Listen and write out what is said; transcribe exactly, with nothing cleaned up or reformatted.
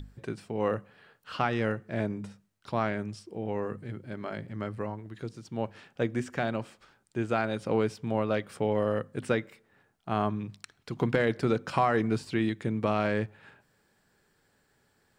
for higher end clients, or am I am I wrong? Because it's more like this kind of design. It's always more like for it's like um, to compare it to the car industry. You can buy